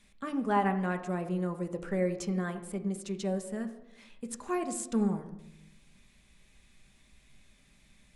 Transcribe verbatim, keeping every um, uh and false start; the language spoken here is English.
"I'm glad I'm not driving over the prairie tonight," said Mister Joseph. "It's quite a storm."